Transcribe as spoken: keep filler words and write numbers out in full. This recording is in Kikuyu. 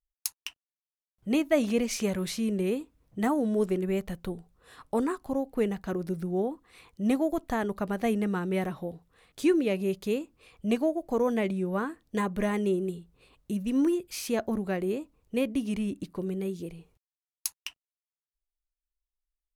Nĩ thaa igĩrĩ cia rũcinĩ, na ũmũthĩ nĩ wetatũ. Onakorwo kwĩna karũthuthuo, nĩ gũgũtanũka mathaa-inĩ ma mĩaraho. Kiumia gĩkĩ, nĩ gũgũkorwo na riũa na mbura nini. Ithimi cia ũrugarĩ nĩ digirii ikũmi na igĩrĩ.